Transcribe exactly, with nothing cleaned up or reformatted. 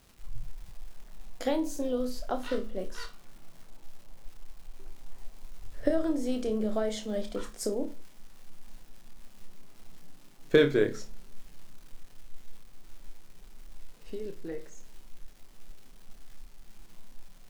Grenzenlos auf Fullplex. Hören Sie den Geräuschen richtig zu? Fullplex. Fullplex.